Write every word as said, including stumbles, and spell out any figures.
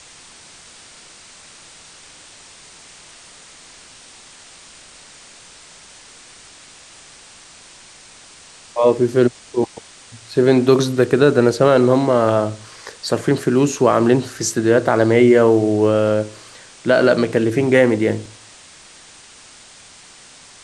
اه، في فيلم سيفن دوجز ده كده، ده انا سامع ان هم صارفين فلوس وعاملين في استديوهات عالمية و لا لا، مكلفين جامد يعني.